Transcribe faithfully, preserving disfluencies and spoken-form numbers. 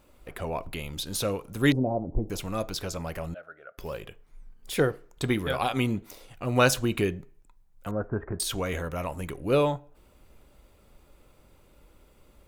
co-op games. And so the reason I haven't picked this one up is because I'm like, I'll never get it played. Sure. To be real. Yeah. I mean, unless we could, unless this could sway her, but I don't think it will.